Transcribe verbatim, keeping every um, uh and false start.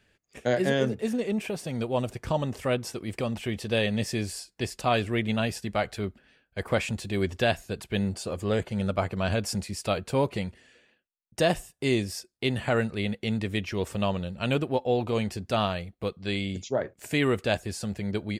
Uh, isn't, isn't it interesting that one of the common threads that we've gone through today, and this is this ties really nicely back to a question to do with death that's been sort of lurking in the back of my head since you started talking. Death is inherently an individual phenomenon. I know that we're all going to die, but the right. fear of death is something that we